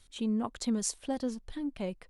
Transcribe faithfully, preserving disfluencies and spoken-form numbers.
She knocked him as flat as a pancake.